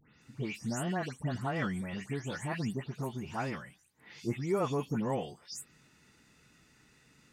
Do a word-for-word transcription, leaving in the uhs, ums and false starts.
In case nine out of ten hiring managers are having difficulty hiring. If you have open roles,